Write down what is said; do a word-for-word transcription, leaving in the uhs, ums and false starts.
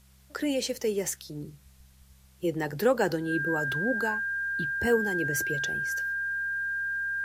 kryje się w tej jaskini. Jednak droga do niej była długa i pełna niebezpieczeństw.